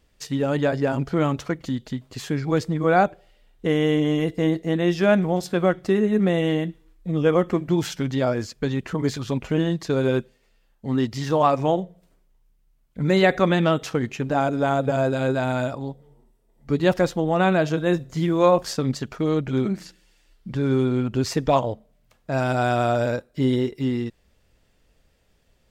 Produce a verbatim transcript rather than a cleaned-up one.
Il y a, il y a, il y a un peu un truc qui, qui, qui se joue à ce niveau-là. Et, et, et les jeunes vont se révolter, mais une révolte douce, je veux dire. C'est pas du tout mai soixante-huit, euh, on est dix ans avant. Mais il y a quand même un truc. La, la, la, la, la, on peut dire qu'à ce moment-là, la jeunesse divorce un petit peu de, de, de ses parents. Euh, et, et